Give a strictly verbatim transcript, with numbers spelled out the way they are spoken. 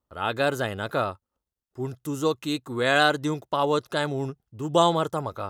रागार जायनाका, पूण तुजो केक वेळार दिवंक पावत काय म्हूण दुबाव मारता म्हाका.